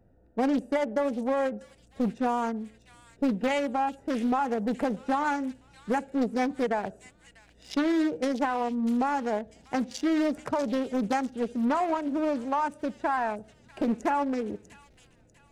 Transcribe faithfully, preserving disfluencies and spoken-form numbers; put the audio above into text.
When he said those words to John, he gave us his mother because John represented us. She is our mother, and she is co-redemptress. No one who has lost a child can tell me